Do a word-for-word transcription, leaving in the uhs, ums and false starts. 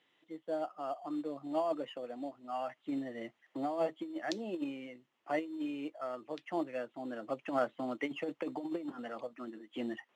Isa amdo ngaga shore mo ngaga chinere ngaga chin ani 파이니 법정들가 손으로 법정할 수 있는 대출때 공부하느라 법정들 진을